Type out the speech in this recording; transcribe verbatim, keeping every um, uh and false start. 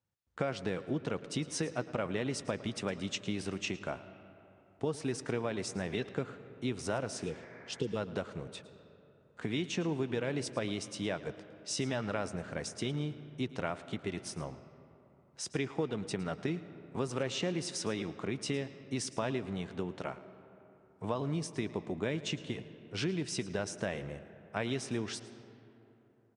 Каждое утро птицы отправлялись попить водички из ручейка. После скрывались на ветках и в зарослях, чтобы отдохнуть. К вечеру выбирались поесть ягод, семян разных растений и травки перед сном. С приходом темноты возвращались в свои укрытия и спали в них до утра. Волнистые попугайчики жили всегда стаями, а если уж